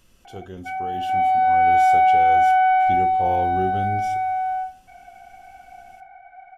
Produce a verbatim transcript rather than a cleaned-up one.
took inspiration from artists such as Peter Paul Rubens